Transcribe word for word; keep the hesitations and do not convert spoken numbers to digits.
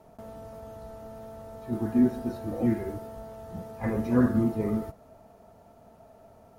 To reduce this confusion, an adjourned meeting